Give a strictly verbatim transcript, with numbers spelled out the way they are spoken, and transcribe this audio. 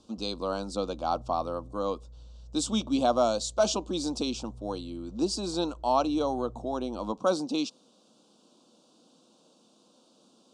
I'm Dave Lorenzo, the Godfather of Growth. This week we have a special presentation for you. This is an audio recording of a presentation